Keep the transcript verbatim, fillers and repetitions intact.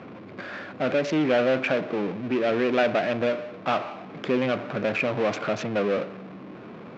A taxi driver tried to beat a red light but ended up killing a pedestrian who was crossing the road.